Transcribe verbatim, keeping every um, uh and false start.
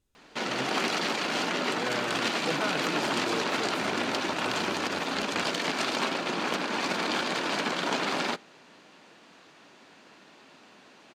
Det här finns ju då